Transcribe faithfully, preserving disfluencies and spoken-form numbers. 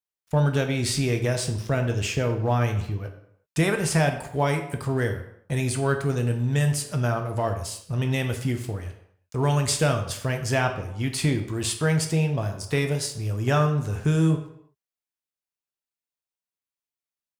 former W E C A guest and friend of the show, Ryan Hewitt. David has had quite a career, and he's worked with an immense amount of artists. Let me name a few for you. The Rolling Stones, Frank Zappa, U two, Bruce Springsteen, Miles Davis, Neil Young, The Who,